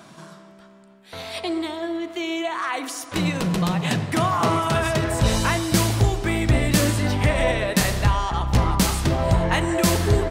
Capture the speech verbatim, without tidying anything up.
And now that I've spilled my guts, I know, baby, does it hurt enough? I know.